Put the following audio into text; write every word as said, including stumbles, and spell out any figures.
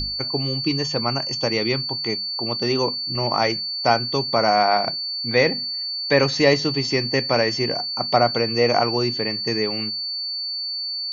como un fin de semana estaría bien porque, como te digo, no hay tanto para ver, pero sí hay suficiente para decir, a- para aprender algo diferente de un